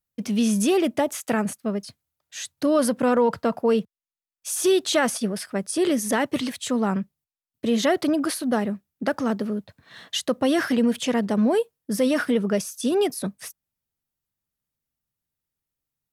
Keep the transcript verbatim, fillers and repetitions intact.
везде летать, странствовать. Что за пророк такой? Сейчас его схватили, заперли в чулан. Приезжают они к государю, докладывают, что поехали мы вчера домой, заехали в гостиницу,